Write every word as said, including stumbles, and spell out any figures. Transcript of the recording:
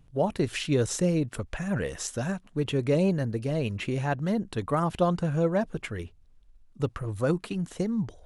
What if she essayed for Paris that which again and again she had meant to graft onto her repertory? The provoking thimble.